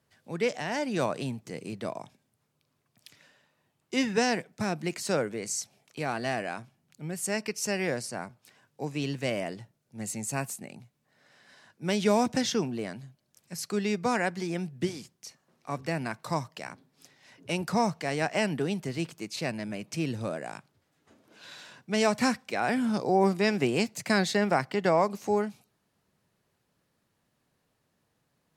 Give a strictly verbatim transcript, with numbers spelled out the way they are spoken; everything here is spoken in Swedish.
Och det är jag inte idag. U R Public Service i all ära. De är säkert seriösa och vill väl med sin satsning. Men jag personligen jag skulle ju bara bli en bit av denna kaka. En kaka jag ändå inte riktigt känner mig tillhöra. Men jag tackar och vem vet, kanske en vacker dag får